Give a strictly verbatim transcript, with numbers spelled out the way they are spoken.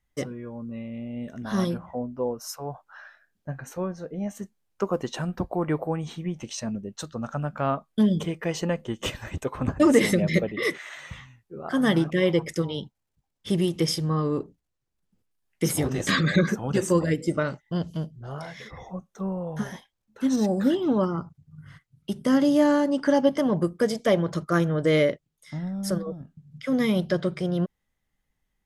ですよね。なるはい。ほど。そう。なんかそういう、円安とかってちゃんとこう旅行に響いてきちゃうので、ちょっとなかなかうん。警戒しなきゃいけないとこなんそうですよね、やっぱですね。り。うわかー、なりダイレなるほど。クトに響いてしまうですそうよね、多分。ですね。そうで旅行がすね。一番。うんうん。なるほど。はい。で確も、ウかに。ィーンはイタリアに比べても物価自体も高いので、うーその、ん。去年行った時に